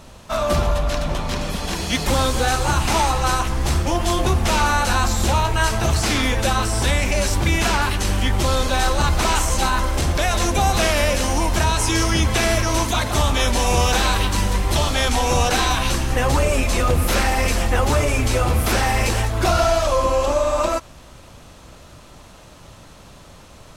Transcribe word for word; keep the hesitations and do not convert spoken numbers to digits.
E quando ela rola, o mundo para, só na torcida, sem respirar. E quando ela passa pelo goleiro, o Brasil inteiro vai comemorar, comemorar. Now wave your flag, now wave your flag, go!